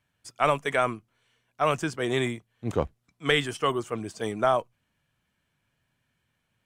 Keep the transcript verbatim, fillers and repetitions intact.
I don't think I'm – I don't anticipate any okay. major struggles from this team. Now,